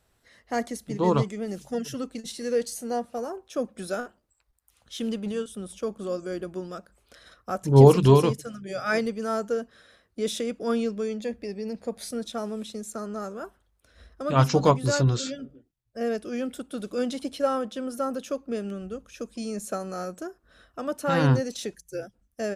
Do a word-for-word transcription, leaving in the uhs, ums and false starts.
Herkes birbirine Doğru. güvenir. Komşuluk ilişkileri açısından falan çok güzel. Şimdi biliyorsunuz çok zor böyle bulmak. Artık kimse Doğru kimseyi doğru. tanımıyor. Aynı binada yaşayıp on yıl boyunca birbirinin kapısını çalmamış insanlar var. Ama Ya biz çok burada güzel bir haklısınız. uyum, evet, uyum tutturduk. Önceki kiracımızdan da çok memnunduk. Çok iyi insanlardı. Ama Hmm. tayinleri çıktı. Evet.